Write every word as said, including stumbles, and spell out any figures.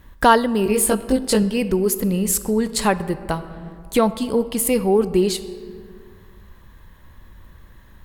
ਕੱਲ੍ਹ ਮੇਰੇ ਸਭ ਤੋਂ ਚੰਗੇ ਦੋਸਤ ਨੇ ਸਕੂਲ ਛੱਡ ਦਿੱਤਾ ਕਿਉਂਕਿ ਉਹ ਕਿਸੇ ਹੋਰ ਦੇਸ਼